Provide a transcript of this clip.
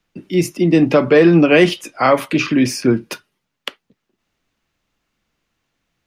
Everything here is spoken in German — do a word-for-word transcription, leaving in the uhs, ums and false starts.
ist in den Tabellen rechts aufgeschlüsselt.